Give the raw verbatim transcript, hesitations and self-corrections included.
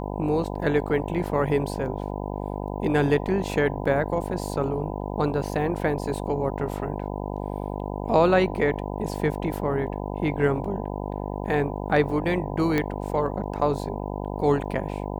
most eloquently for himself in a little shed back of his saloon on the San Francisco waterfront. "All I get is fifty for it," he grumbled, "and I wouldn't do it for a thousand, cold cash."